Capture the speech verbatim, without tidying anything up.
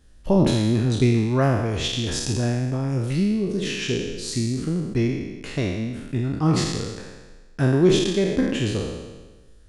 Ponting has been ravished yesterday by a view of the ship seen from a big cave in an iceberg, and wished to get pictures of it.